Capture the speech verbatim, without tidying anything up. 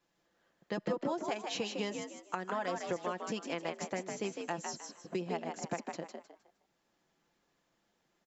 The proposed changes are not as dramatic and extensive as we had expected.